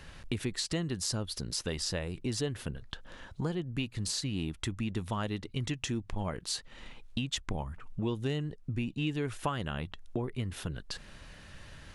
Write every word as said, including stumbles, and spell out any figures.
If extended substance, they say, is infinite, let it be conceived to be divided into two parts. Each part will then be either finite or infinite.